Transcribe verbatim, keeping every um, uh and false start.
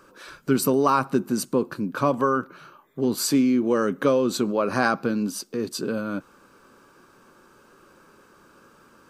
There's a lot that this book can cover. We'll see where it goes and what happens. It's uh,